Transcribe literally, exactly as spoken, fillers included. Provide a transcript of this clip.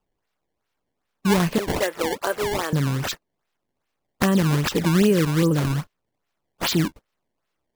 Yak and several other animals. Animals with weird ruling. Sheep.